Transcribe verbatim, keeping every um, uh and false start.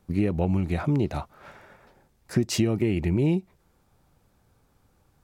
거기에 머물게 합니다. 그 지역의 이름이